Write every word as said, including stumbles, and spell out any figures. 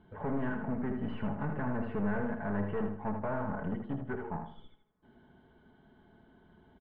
Première compétition internationale à laquelle prend part l'équipe de France.